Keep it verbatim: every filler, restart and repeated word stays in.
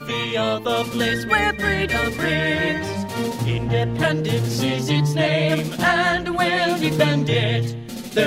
Feel the place where freedom rings. Independence is its name, and we'll defend it.